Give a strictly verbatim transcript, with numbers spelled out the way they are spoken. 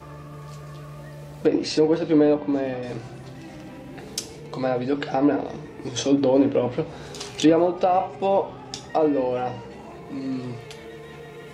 Benissimo, questa più o meno come, come la videocamera, in soldoni proprio. Giriamo il tappo. Allora, mm,